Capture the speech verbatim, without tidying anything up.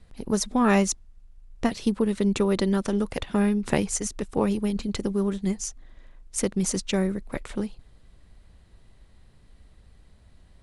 It was wise, but he would have enjoyed another look at home faces before he went into the wilderness, said Missus Joe regretfully.